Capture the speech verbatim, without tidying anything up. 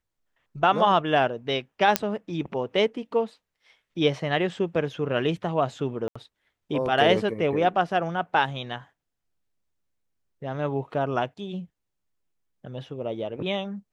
Vamos a ¿no? hablar de casos hipotéticos y escenarios súper surrealistas o absurdos. Y Ok, para ok, eso te ok. voy a pasar una página. Déjame buscarla aquí. Déjame subrayar bien.